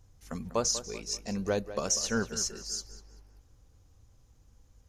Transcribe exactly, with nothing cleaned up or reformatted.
from Busways and Redbus services.